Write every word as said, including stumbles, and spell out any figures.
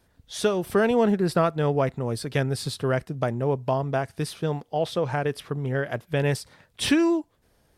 So for anyone who does not know White Noise, again, this is directed by Noah Baumbach. This film also had its premiere at Venice two